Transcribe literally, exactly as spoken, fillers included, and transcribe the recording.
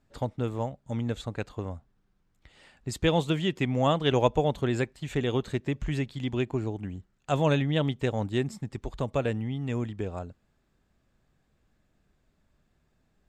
trente-neuf ans en mille neuf cent quatre-vingts. L'espérance de vie était moindre et le rapport entre les actifs et les retraités plus équilibré qu'aujourd'hui. Avant la lumière mitterrandienne, ce n'était pourtant pas la nuit néolibérale.